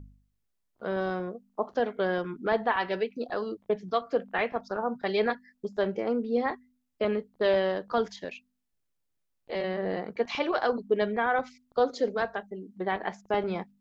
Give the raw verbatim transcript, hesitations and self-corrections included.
آه، اكتر آه، ماده عجبتني قوي كانت الدكتور بتاعتها بصراحه مخلينا مستمتعين بيها. كانت كلتشر. كانت حلوه قوي، كنا بنعرف كلتشر بقى بتاعت ال- بتاعت اسبانيا.